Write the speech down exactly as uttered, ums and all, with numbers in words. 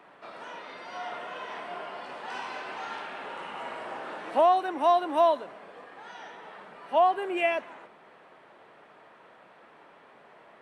Hold him, hold him, hold him. Hold him yet.